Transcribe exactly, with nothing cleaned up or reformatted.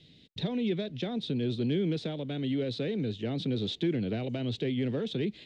Tony Yvette Johnson is the new Miss Alabama U S A. Miz Johnson is a student at Alabama State University.